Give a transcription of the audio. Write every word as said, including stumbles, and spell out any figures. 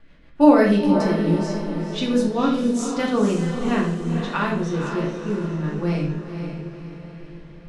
For, he continues, she was walking steadily in the path in which I was as yet feeling my way.